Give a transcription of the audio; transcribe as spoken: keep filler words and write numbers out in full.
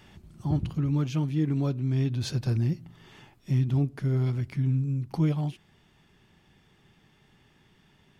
entre le mois de janvier et le mois de mai de cette année, et donc euh, avec une cohérence.